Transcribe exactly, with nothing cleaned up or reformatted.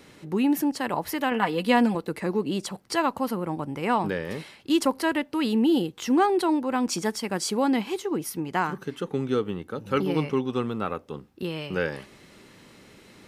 무임승차를 없애달라 얘기하는 것도 결국 이 적자가 커서 그런 건데요. 네. 이 적자를 또 이미 중앙정부랑 지자체가 지원을 해주고 있습니다. 그렇겠죠. 공기업이니까. 결국은 예. 돌고 돌면 나랏돈. 예. 네.